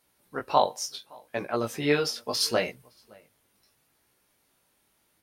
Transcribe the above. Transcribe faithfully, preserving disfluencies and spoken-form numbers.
repulsed, and Eletheus was slain.